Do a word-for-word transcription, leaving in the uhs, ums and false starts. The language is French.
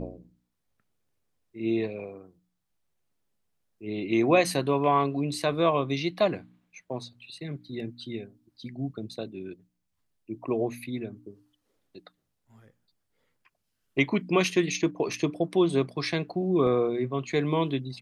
Et, euh, et, et ouais, ça doit avoir un goût, une saveur végétale, je pense. Tu sais, un petit, un petit, euh, petit goût comme ça de, de chlorophylle un peu, peut-être. Ouais. Écoute, moi je te, je te, pro- je te propose, euh, prochain coup, euh, éventuellement de discuter.